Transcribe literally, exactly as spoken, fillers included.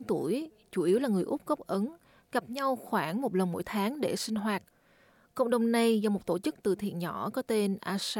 tuổi, chủ yếu là người Úc gốc Ấn, gặp nhau khoảng một lần mỗi tháng để sinh hoạt. Cộng đồng này do một tổ chức từ thiện nhỏ có tên Asha